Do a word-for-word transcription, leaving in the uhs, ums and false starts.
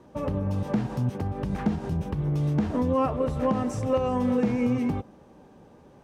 What was once lonely